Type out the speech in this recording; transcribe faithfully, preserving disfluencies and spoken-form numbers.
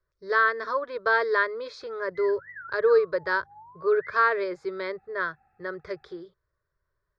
ꯂꯥꯟ ꯍꯧꯔꯤꯕ ꯂꯥꯟꯃꯤꯁꯤꯡ ꯑꯗꯨ ꯑꯔꯣꯏꯕꯗ ꯒꯨꯔꯈꯥ ꯔꯦꯖꯤꯃꯦꯟꯠꯅ ꯅꯝꯊꯈꯤ꯫